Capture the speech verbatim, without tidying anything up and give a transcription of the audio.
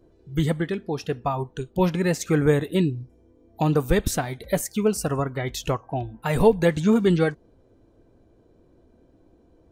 We have detailed post about PostgreSQL where in on the website S Q L Server Guides dot com. I hope that you have enjoyed